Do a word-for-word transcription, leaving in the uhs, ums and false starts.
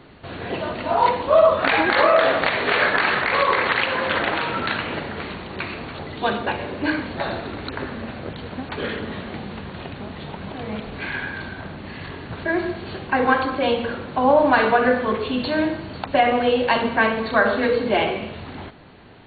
One second. First, I want to thank all my wonderful teachers, family, and friends who are here today.